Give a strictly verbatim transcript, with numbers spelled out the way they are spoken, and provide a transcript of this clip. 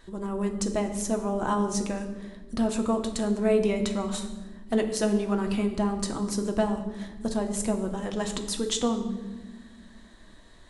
when I went to bed several hours ago that I forgot to turn the radiator off, and it was only when I came down to answer the bell that I discovered I had left it switched on.